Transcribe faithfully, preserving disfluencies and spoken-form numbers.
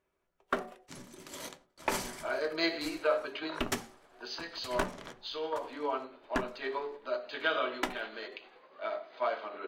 Uh, it may be that between the six or so of you on, on a table, that together you can make uh, five hundred.